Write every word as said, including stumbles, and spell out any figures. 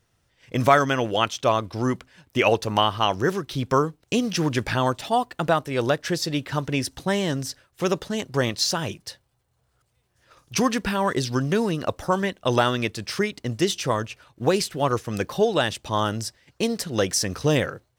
Environmental watchdog group the Altamaha Riverkeeper and Georgia Power talk about the electricity company's plans for the Plant Branch site. Georgia Power is renewing a permit allowing it to treat and discharge wastewater from the coal ash ponds into Lake Sinclair.